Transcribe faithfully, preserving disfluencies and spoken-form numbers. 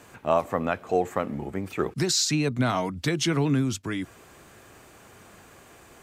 uh, from that cold front moving through. This See It Now digital news brief.